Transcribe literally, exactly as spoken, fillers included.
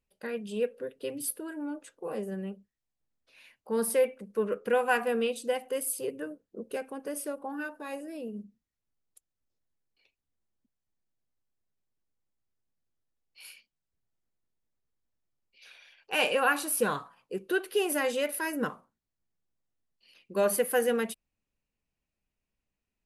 Cardia, porque mistura um monte de coisa, né? Com certeza, provavelmente deve ter sido o que aconteceu com o rapaz aí. É, eu acho assim, ó, eu- tudo que é exagero faz mal. Igual você fazer uma